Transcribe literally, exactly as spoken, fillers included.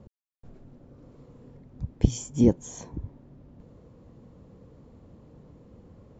пиздец